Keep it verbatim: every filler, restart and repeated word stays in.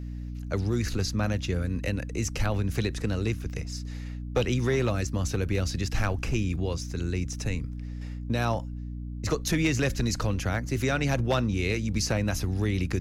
a ruthless manager, and, and is Calvin Phillips going to live with this? But he realised, Marcelo Bielsa, just how key he was to the Leeds team. Now, he's got two years left in his contract. If he only had one year, you'd be saying that's a really good